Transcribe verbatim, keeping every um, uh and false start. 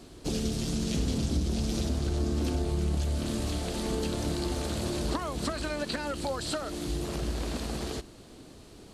Crew, President accounted for, sir.